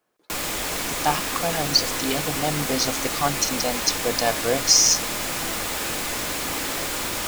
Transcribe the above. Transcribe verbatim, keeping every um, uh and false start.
The backgrounds of the other members of the contingent were diverse.